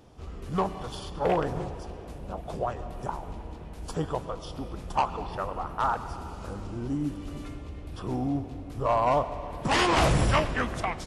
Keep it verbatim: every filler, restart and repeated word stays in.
Not destroying it. Now quiet down. Take off that stupid taco shell of a hat and lead me to the palace! Don't you touch